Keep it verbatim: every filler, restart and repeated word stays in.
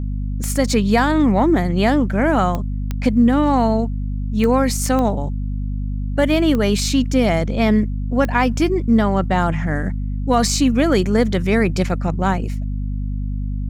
such a young woman, young girl, could know your soul. But anyway, she did. And what I didn't know about her, well, she really lived a very difficult life.